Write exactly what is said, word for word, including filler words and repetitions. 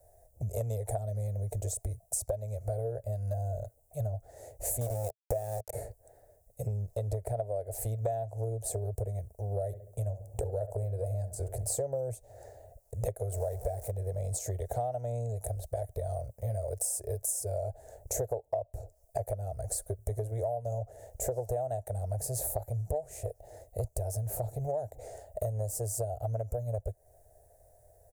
in the economy, and we could just be spending it better and, uh, you know, feeding it back in, into kind of like a feedback loop. So we're putting it right, you know, directly into the hands of consumers. That goes right back into the Main Street economy. That comes back down. You know, it's it's uh, trickle up economics, because we all know trickle down economics is fucking bullshit. It doesn't fucking work. And this is uh, I'm gonna bring it up